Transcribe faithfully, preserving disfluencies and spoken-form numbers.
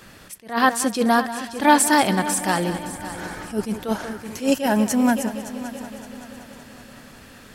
Istirahat sejenak terasa enak sekali. 여긴 또 되게 앙증맞아.